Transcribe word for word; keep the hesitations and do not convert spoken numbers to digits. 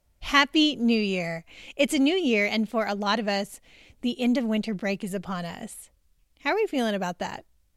Happy New Year. It's a new year, and for a lot of us, the end of winter break is upon us. How are we feeling about that?